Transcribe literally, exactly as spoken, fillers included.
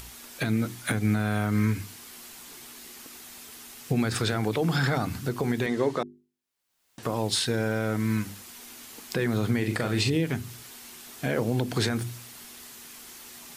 en, en um, hoe met verzuim wordt omgegaan. Dan kom je denk ik ook aan als um, thema's als medicaliseren. Hè, honderd procent